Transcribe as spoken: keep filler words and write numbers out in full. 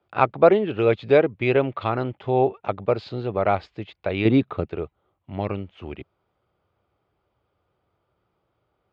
اکبرٕنۍ رٲچھ در بیرم خانن تھوو اکبر سٕنٛز وراثتٕچ تیٲری خٲطرٕ مۄرُن ژوٗرِ۔